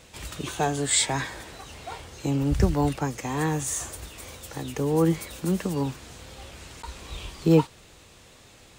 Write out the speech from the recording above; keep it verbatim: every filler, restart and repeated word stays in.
e faz o chá. É muito bom para gás, para dor, muito bom. E aqui